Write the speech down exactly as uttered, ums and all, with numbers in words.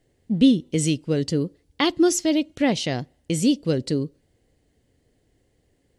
B is equal to atmospheric pressure is equal to